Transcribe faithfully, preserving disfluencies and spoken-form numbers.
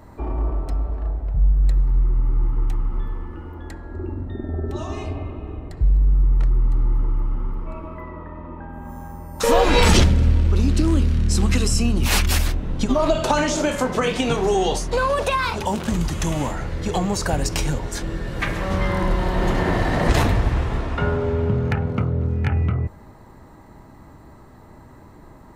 What are you doing? Someone could have seen you. You know the punishment for breaking the rules. No, Dad! You opened the door. You almost got us killed.